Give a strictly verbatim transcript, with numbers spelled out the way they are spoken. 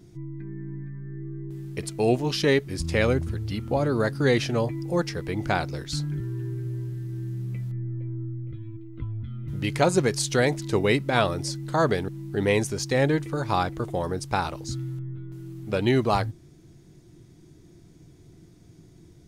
Its oval shape is tailored for deepwater recreational or tripping paddlers. Because of its strength to weight balance, carbon remains the standard for high-performance paddles. The new Black